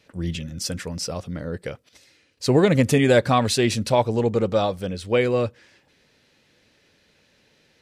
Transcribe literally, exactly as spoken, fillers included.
region in Central and South America. So we're going to continue that conversation, talk a little bit about Venezuela.